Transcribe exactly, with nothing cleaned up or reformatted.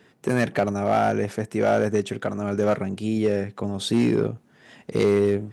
tener carnavales, festivales. De hecho, el carnaval de Barranquilla es conocido. Eh,